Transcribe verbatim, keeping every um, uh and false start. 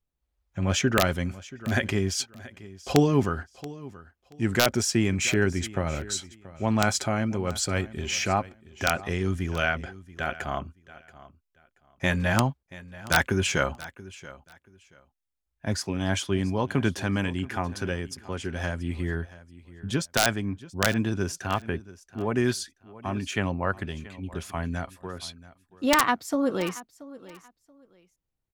unless you're driving, in that case, pull over. You've got to see and share these products. One last time, the website is shop dot a o v lab dot com. And now, back to the show. Excellent, Ashley, and welcome to ten minute Ecom today. It's a pleasure to have you here. Just diving right into this topic, what is omnichannel marketing? Can you define that for us? Yeah, absolutely.